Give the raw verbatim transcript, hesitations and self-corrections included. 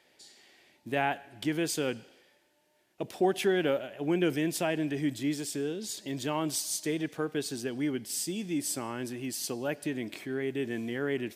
that give us a, a portrait, a, a window of insight into who Jesus is. And John's stated purpose is that we would see these signs that he's selected and curated and narrated